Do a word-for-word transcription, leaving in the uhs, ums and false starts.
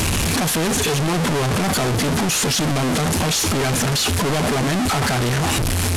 De fet, és molt probable que el tipus fos inventat pels pirates, probablement a Cària.